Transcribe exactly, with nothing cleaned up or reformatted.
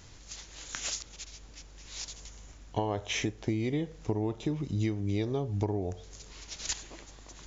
а четыре против евгена бро.